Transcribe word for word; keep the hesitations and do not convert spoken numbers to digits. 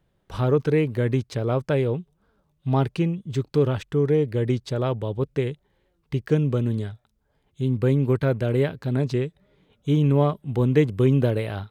ᱵᱷᱟᱨᱚᱛ ᱨᱮ ᱜᱟᱹᱰᱤ ᱪᱟᱞᱟᱣ ᱛᱟᱭᱚᱢ ᱢᱟᱨᱠᱤᱱ ᱡᱩᱠᱛᱚᱨᱟᱥᱴᱨᱚ ᱨᱮ ᱜᱟᱹᱰᱤ ᱪᱟᱞᱟᱣ ᱵᱟᱵᱚᱫᱛᱮ ᱴᱤᱠᱟᱹᱱ ᱵᱟᱹᱱᱩᱧᱟ ᱾ ᱤᱧ ᱵᱟᱹᱧ ᱜᱚᱴᱟ ᱫᱟᱲᱮᱭᱟᱜ ᱠᱟᱱᱟ ᱡᱮ ᱤᱧ ᱱᱚᱶᱟ ᱵᱚᱱᱫᱮᱡ ᱵᱟᱹᱧ ᱫᱟᱲᱮᱭᱟᱜᱼᱟ ᱾